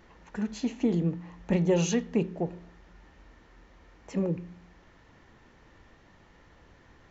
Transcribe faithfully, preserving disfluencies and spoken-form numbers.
включи фильм придержи тьму